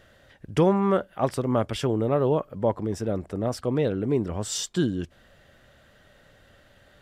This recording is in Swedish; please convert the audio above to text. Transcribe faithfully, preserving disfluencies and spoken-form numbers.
De, alltså de här personerna då bakom incidenterna, ska mer eller mindre ha styrt